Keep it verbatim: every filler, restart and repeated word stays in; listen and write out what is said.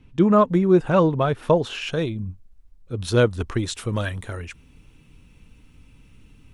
"Do not be withheld by false shame," observed the priest for my encouragement.